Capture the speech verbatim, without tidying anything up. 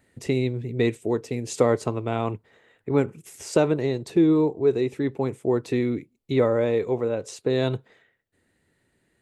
team. He made fourteen starts on the mound. He went seven and two with a three point four two E R A over that span.